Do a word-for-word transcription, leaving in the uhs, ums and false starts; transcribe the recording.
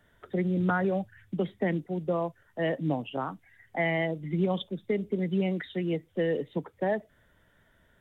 które nie mają dostępu do e, morza. E, w związku z tym tym większy jest e, sukces.